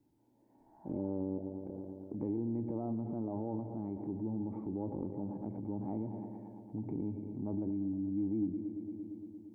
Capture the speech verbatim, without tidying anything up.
آه ده غير ان انت بقى مثلا لو هو مثلا هيطلب لهم مشروبات او يطلب لهم حاجه ممكن ايه المبلغ يزيد.